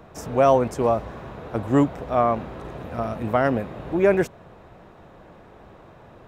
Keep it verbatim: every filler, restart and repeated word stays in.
well into a, a group um, uh, environment. We understand